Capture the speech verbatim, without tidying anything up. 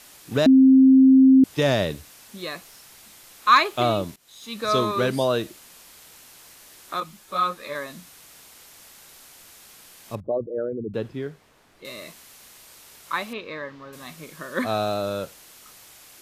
Red dead. Yes. I think um, she goes so Red Molly above Eren. Above Eren in the dead tier? Yeah. I hate Eren more than I hate her. Uh